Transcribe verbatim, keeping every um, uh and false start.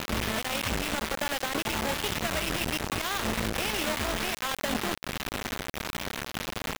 NIA की team अब पता लगाने की कोशिश कर रही है कि क्या इन लोगों के आतंकों